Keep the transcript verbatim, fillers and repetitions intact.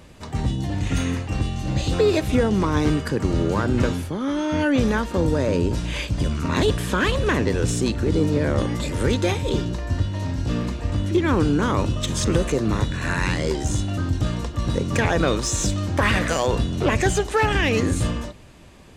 Maybe if your mind could wander far enough away, you might find my little secret in your everyday. If you don't know, just look in my eyes. They kind of sparkle like a surprise.